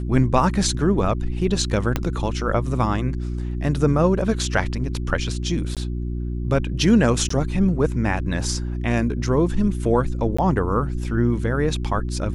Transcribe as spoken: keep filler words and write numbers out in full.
When Bacchus grew up, he discovered the culture of the vine and the mode of extracting its precious juice. But Juno struck him with madness and drove him forth a wanderer through various parts of